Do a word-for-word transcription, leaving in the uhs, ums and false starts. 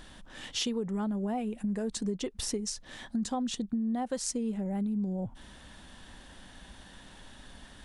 She would run away and go to the gypsies, and Tom should never see her any more.